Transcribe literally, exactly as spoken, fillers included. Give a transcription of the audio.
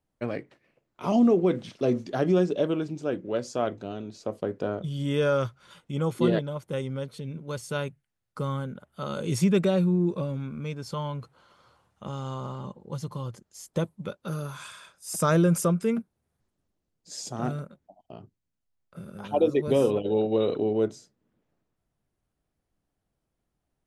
And like, I don't know what like. Have you guys ever listened to like West Side Gun stuff like that? Yeah, you know, funny Yeah, enough that you mentioned West Side Gun. Uh, is he the guy who um made the song? Uh, what's it called? Step, uh, Silent something. Si Uh, uh, how uh, does it go? what's Like, what, what, what's